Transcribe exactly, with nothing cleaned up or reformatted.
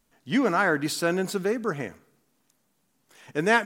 You and I are descendants of Abraham. And that